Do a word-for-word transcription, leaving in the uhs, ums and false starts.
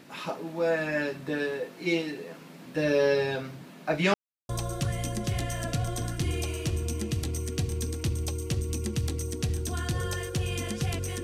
where the the avion